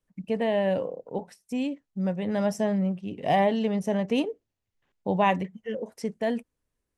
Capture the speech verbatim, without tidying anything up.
كده اختي ما بيننا مثلا يجي اقل من سنتين، وبعد كده اختي التالتة